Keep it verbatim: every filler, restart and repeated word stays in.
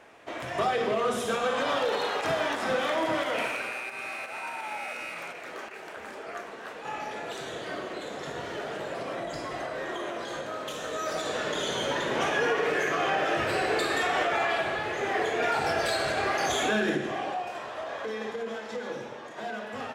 Bye, Boris. Now we go. Turns it over. Ready.